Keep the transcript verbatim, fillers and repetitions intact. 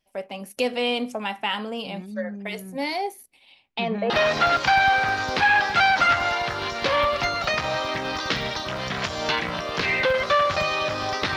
for Thanksgiving, for my family, and mm. for Christmas. And mm-hmm. they